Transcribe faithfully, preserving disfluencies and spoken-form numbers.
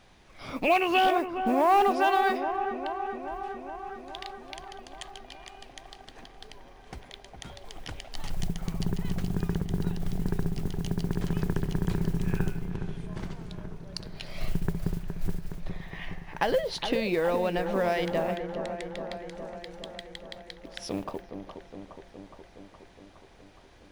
Monozen! Monozen! I lose two euro whenever I die. Some cool, some cool, some cool, some cool, some cool, some cool.